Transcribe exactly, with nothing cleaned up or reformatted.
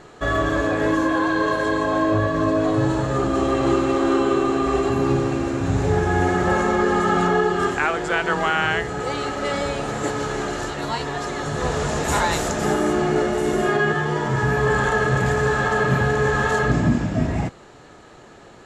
Alexander Wang. All right.